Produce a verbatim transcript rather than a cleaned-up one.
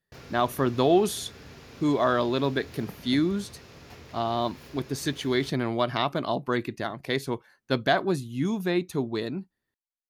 Now, for those who are a little bit confused um, with the situation and what happened, I'll break it down. Okay, so the bet was Juve to win.